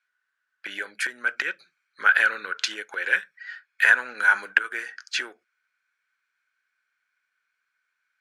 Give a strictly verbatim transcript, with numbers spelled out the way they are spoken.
pi yomcwiny madit ma en onongo tye kwede, en ongamo doge ci